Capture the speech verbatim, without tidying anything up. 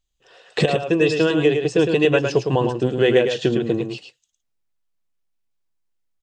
Kıyafetini değiştirmen gerekmesi mekaniği bence çok mantıklı ve gerçekçi bir mekanik.